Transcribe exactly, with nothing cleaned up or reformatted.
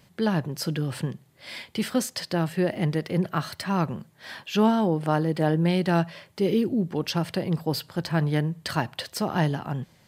bleiben zu dürfen. Die Frist dafür endet in acht Tagen. João Vale de Almeida, der E U-Botschafter in Großbritannien, treibt zur Eile an.